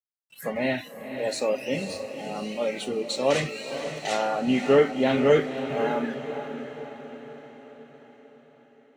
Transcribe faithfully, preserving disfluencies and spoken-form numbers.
from our, our side of things. Um, I think it's really exciting. Uh, new group, young group. Um,